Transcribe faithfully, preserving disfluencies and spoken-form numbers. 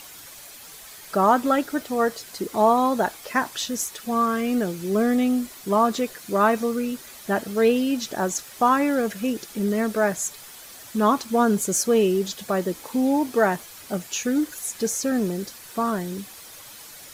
godlike retort to all that captious twine of learning, logic, rivalry, that raged as fire of hate in their breast, not once assuaged by the cool breath of truth's discernment fine.